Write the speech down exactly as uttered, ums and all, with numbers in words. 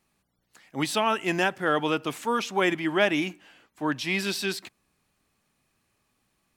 And we saw in that parable that the first way to be ready for Jesus'